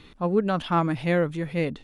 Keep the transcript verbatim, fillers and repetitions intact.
I would not harm a hair of your head.